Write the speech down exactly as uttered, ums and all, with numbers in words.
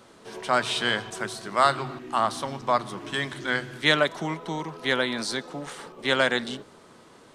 w czasie festiwalu, a są bardzo piękne. Wiele kultur, wiele języków, wiele religii.